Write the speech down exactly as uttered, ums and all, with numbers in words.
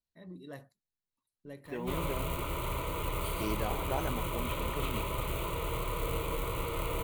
Em bị lệch lệch khái Đúng niệm. đúng. Thì đó đó là một câu chuyện công nghiệp.